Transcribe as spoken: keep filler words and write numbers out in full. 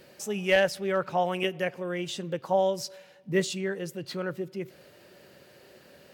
Yes, we are calling it Declaration because this year is the two hundred fiftieth